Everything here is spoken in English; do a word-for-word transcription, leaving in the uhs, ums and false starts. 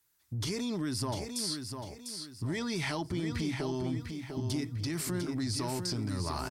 Getting results, Getting results. really helping, really people, helping people get different get results different in their lives.